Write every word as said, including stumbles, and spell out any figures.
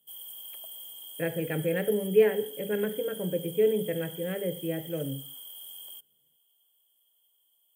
Tras el Campeonato Mundial, es la máxima competición internacional de triatlón.